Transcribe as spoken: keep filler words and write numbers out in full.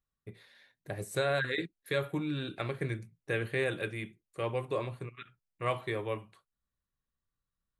تحسها ايه، فيها كل الاماكن التاريخيه القديمه، فيها برضه اماكن راقيه برضه.